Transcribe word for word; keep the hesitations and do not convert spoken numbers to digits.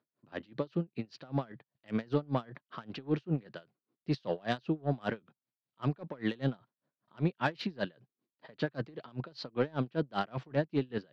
भाजीपासून Instamart, Amazon mart हांचे वरसून घेतात. ती सवाय आसूं वो म्हारग. आमकां पडलेलें ना. आमी आळशी जाल्यात. हेच्या खातीर आमकां सगळें आमच्या दाराफुड्यात येल्लें जाय.